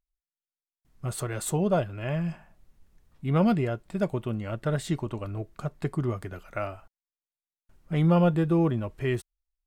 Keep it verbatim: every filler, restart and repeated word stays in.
まあそりゃそうだよね。今までやってたことに新しいことが乗っかってくるわけだから、まあ、今まで通りのペース